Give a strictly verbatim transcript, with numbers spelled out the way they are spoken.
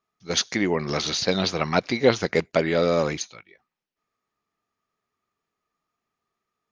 Descriuen les escenes dramàtiques d'aquest període de la història.